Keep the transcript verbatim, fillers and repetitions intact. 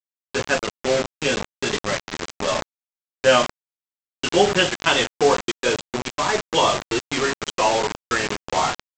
that has a bullpen sitting right here as well. Now, the bullpens are kind of important because when we buy plugs, let's see right installer with brand new wire,